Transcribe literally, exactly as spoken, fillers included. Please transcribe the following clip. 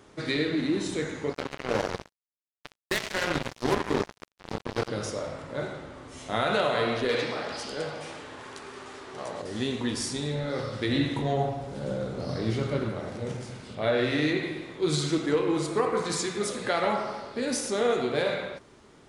dele, isso é que contamina. Tem carne de porco, vamos pensar, né? Ah, não, aí já é demais, né? Não, linguicinha, bacon, é, não, aí já está demais, né? Aí os judeus, os próprios discípulos ficaram pensando, né?